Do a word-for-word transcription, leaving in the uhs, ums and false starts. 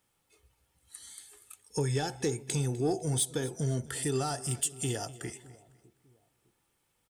Oyate quem wo uns pe un pila ik eape.